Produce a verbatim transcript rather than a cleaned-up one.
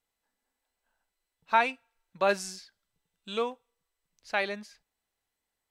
high, buzz, low, silence.